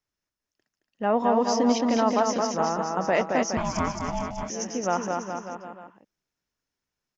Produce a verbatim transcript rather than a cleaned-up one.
Laura wusste nicht genau, was es war, aber etwas war. Es ist die Wahrheit.